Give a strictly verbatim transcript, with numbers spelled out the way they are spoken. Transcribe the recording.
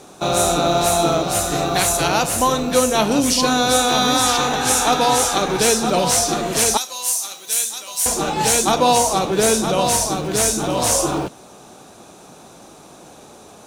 نقب ماند و نهوشم ابا عبدالله ابا عبدالله